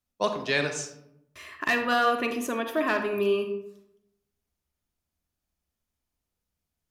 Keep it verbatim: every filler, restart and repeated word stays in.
Welcome, Janice. I will. Thank you so much for having me.